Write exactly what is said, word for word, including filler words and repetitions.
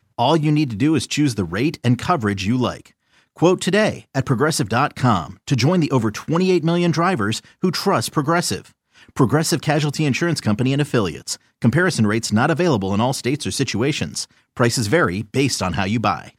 All you need to do is choose the rate and coverage you like. Quote today at Progressive dot com to join the over twenty-eight million drivers who trust Progressive. Progressive Casualty Insurance Company and Affiliates. Comparison rates not available in all states or situations. Prices vary based on how you buy.